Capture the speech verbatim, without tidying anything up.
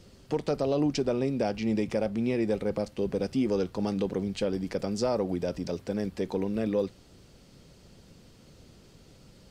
Portata alla luce dalle indagini dei carabinieri del reparto operativo del comando provinciale di Catanzaro, guidati dal tenente colonnello